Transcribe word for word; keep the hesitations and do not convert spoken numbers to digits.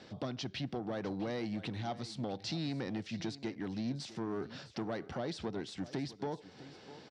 a bunch of people right away. You can have a small team, and if you just get your leads for the right price, whether it's through Facebook,